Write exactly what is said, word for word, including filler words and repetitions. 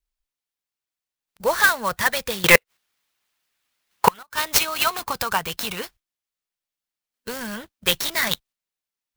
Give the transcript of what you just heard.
ご飯を食べている。この漢字を読むことができる？ううん、できない。